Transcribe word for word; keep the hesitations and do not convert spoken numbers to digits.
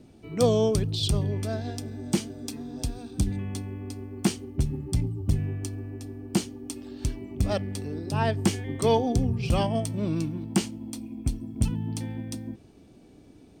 know it's so bad. But life goes on.